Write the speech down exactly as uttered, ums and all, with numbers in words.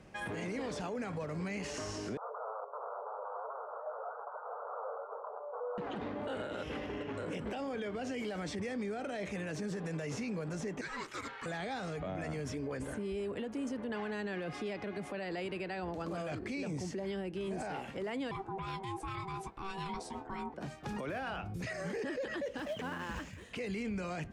Venimos a una por mes. Estamos, lo que pasa es que la mayoría de mi barra es generación setenta y cinco, entonces plagado de cumpleaños de cincuenta. Sí, el otro día hiciste una buena analogía, creo que fuera del aire, que era como cuando los, los cumpleaños de quince. Ah. El año... Hola. Qué lindo va a estar.